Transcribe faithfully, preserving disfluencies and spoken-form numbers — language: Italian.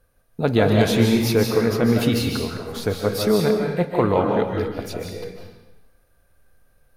La diagnosi inizia con esame fisico, osservazione e colloquio del paziente.